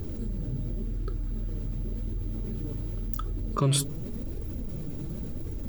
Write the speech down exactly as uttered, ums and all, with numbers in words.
Konst